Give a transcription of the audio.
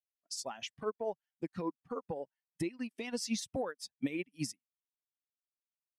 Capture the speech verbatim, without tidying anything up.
slash purple, the code PURPLE, Daily Fantasy Sports made easy.